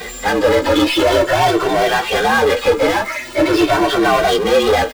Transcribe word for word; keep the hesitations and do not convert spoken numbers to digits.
tanto de policía local como de nacional, etcétera, necesitamos una hora y media.